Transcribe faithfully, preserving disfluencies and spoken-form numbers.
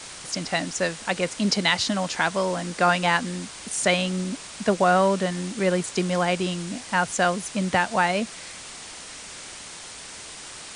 in terms of, I guess, international travel and going out and seeing the world and really stimulating ourselves in that way.